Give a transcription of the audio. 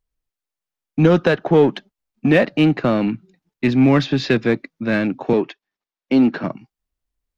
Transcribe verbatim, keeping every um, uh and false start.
Note that, quote, net income is more specific than, quote, income.